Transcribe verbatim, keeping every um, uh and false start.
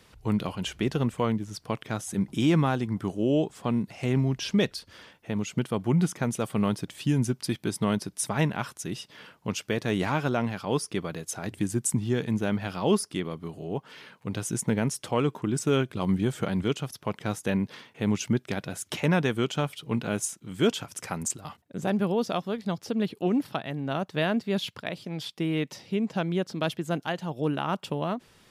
und auch in späteren Folgen dieses Podcasts im ehemaligen Büro von Helmut Schmidt. Helmut Schmidt war Bundeskanzler von neunzehnhundertvierundsiebzig bis neunzehnhundertzweiundachtzig und später jahrelang Herausgeber der Zeit. Wir sitzen hier in seinem Herausgeberbüro und das ist eine ganz tolle Kulisse, glauben wir, für einen Wirtschaftspodcast, denn Helmut Schmidt galt als Kenner der Wirtschaft und als Wirtschaftskanzler. Sein Büro ist auch wirklich noch ziemlich unverändert. Während wir sprechen, steht hinter mir zum Beispiel sein alter Rollator.